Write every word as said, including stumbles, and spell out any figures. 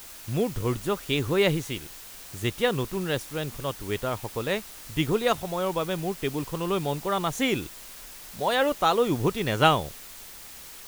মোৰ ধৈৰ্য্য শেষ হৈ আহিছিল যেতিয়া নতুন ৰেষ্টুৰেণ্টখনত ৱেটাৰসকলে দীঘলীয়া সময়ৰ বাবে মোৰ টেবুলখনলৈ মন কৰা নাছিল। মই আৰু তালৈ উভতি নাযাওঁ।